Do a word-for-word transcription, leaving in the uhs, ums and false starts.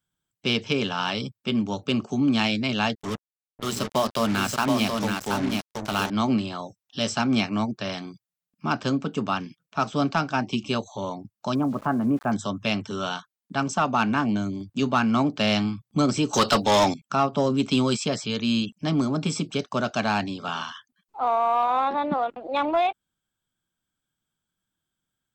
เปเพหลายเป็นบวกเป็นคุ้มใหญ่ในหลายจุดโดยเฉพาะตอนหน้าสามแยกของผมตลาดน้องเหนียวและสามแยกน้องแตงมาถึงปัจจุบันภาคส่วนทางการที่เกี่ยวข้องก็ยังบ่ทันได้มีการซ่อมแปลงเทื่อดังชาวบ้านนางหนึ่งอยู่บ้านน้องแตงเมืองสีโคตะบองกล่าวต่อวิทยุเอเชียเสรีในมื้อวันที่สิบเจ็ดกรกฎาคมนี้ว่าอ๋อถนนยังไม่